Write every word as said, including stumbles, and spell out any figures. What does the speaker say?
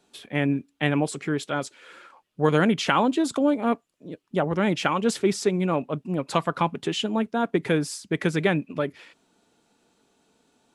And and I'm also curious to ask, were there any challenges going up? Yeah, were there any challenges facing, you know, a you know tougher competition like that? Because because again, like